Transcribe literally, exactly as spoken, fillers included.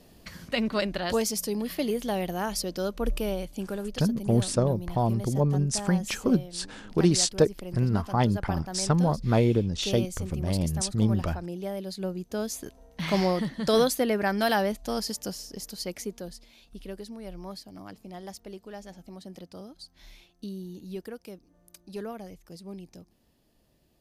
te encuentras? Pues estoy muy feliz, la verdad, sobre todo porque Cinco Lobitos ha tenido also upon the woman's French hoods would he stick in the hindpart, somewhat made in the shape of a man's mimba. Familia de los lobitos, como todos celebrando a la vez todos estos, estos éxitos. Y creo que es muy hermoso, ¿no? Al final las películas las hacemos entre todos y yo creo que yo lo agradezco, es bonito.